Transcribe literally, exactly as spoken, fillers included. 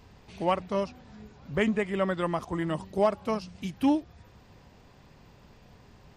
cuartos, veinte kilómetros masculinos cuartos, y tú